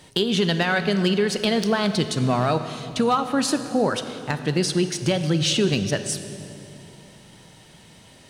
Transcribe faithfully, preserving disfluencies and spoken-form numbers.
Asian American leaders in Atlanta tomorrow to offer support after this week's deadly shootings at